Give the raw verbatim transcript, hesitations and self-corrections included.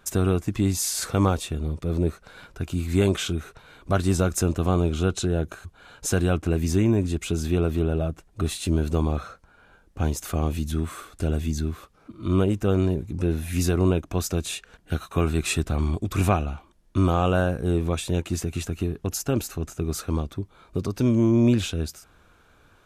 stereotypie i schemacie, no, pewnych takich większych, bardziej zaakcentowanych rzeczy, jak serial telewizyjny, gdzie przez wiele, wiele lat gościmy w domach państwa widzów, telewidzów. No i ten jakby wizerunek, postać jakkolwiek się tam utrwala. No ale właśnie jak jest jakieś takie odstępstwo od tego schematu, no to tym milsze jest.